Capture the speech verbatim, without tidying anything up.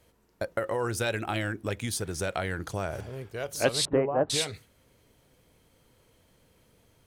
Or, or is that an iron, like you said, is that ironclad? I think that's, that's, I think that's,